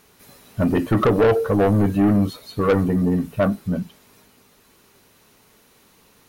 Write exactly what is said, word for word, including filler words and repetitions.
And they took a walk along the dunes surrounding the encampment.